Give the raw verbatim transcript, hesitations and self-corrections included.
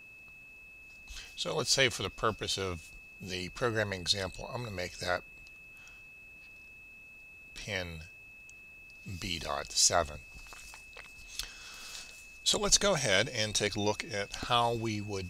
So let's say for the purpose of the programming example, I'm going to make that pin B dot seven. So let's go ahead and take a look at how we would